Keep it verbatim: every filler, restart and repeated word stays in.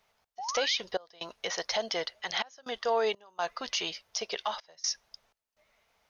The station building is attended and has a Midori no Madoguchi ticket office.